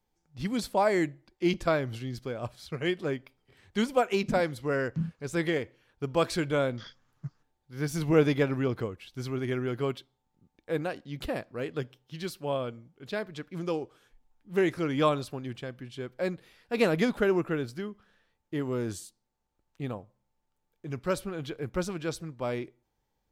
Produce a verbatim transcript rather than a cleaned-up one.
he was fired eight times during these playoffs, right? Like, there was about eight times where it's like, okay, the Bucks are done. This is where they get a real coach. This is where they get a real coach. And not, you can't, right? Like, he just won a championship, even though very clearly Giannis won you a championship. And again, I give credit where credit's due. It was, you know, an impressive, impressive adjustment by